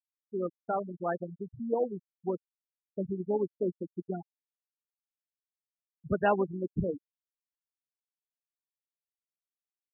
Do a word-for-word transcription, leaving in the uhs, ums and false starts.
to Solomon's life, and he always was, and he was always faithful to God. But that wasn't the case.